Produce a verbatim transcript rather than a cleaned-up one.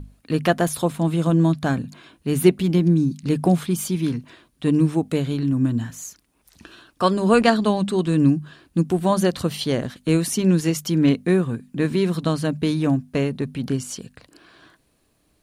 Les catastrophes environnementales, les épidémies, les conflits civils, de nouveaux périls nous menacent. Quand nous regardons autour de nous, nous pouvons être fiers et aussi nous estimer heureux de vivre dans un pays en paix depuis des siècles.